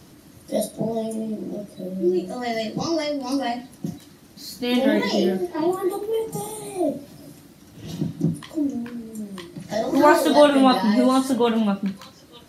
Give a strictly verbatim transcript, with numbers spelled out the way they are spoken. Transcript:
Just one. Okay. Wait, oh, wait, wait. One way, one way. Stand right here. I want to whip it. Who wants the golden weapon? Who wants the golden weapon?